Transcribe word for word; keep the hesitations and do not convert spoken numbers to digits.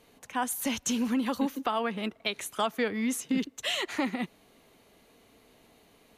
Podcast-Setting, das ich aufgebaut habe, extra für uns heute.